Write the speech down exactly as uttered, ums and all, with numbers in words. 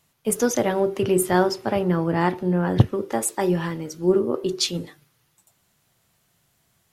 Estos serán utilizados para inaugurar nuevas rutas a Johannesburgo y China.